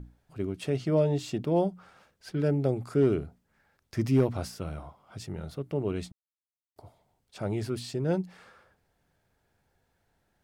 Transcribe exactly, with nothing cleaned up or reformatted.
그리고 최희원 씨도 슬램덩크 드디어 봤어요 하시면서 또 노래 신청했고, 장희수 씨는